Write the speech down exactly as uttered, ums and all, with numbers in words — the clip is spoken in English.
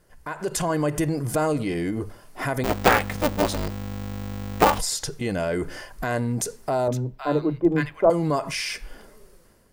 At the time, I didn't value having a back that wasn't bust, you know, and um, and it would give me so much